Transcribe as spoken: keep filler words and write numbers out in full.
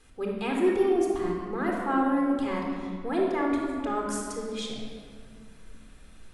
When everything was packed, my father and the cat went down to the docks to the ship.